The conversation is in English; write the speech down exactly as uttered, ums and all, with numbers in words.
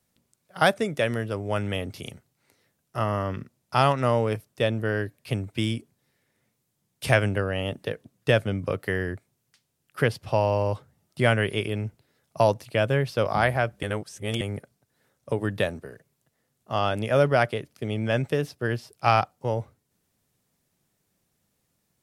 I think Denver's a one-man team. Um, I don't know if Denver can beat Kevin Durant, De- Devin Booker, Chris Paul, DeAndre Ayton all together. So I have been skinning over Denver. Uh, in the other bracket, it's going to be Memphis versus, uh, well,